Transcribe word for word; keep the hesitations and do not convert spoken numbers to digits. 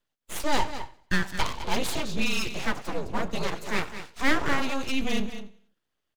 So, instead, they should be have to do one thing at a time. How are you even